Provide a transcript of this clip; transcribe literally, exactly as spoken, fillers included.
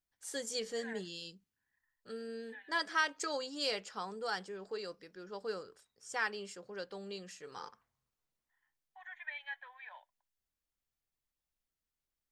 四季分对明。嗯，对。那它昼夜长短就是会有，比比如说会有夏令时或者冬令时吗？欧洲这边应该都有。